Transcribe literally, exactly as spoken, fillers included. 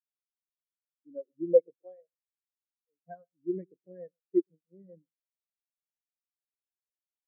You know, you make a plan. You make a plan to fit me in